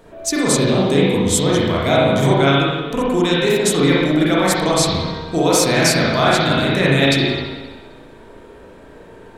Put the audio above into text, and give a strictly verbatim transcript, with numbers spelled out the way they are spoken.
Se você não tem condições de pagar um advogado, procure a Defensoria Pública mais próxima ou acesse a página na internet